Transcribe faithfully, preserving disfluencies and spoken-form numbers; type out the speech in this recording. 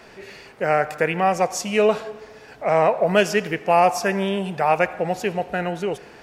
který má za cíl omezit vyplácení dávek pomoci v hmotné nouzi.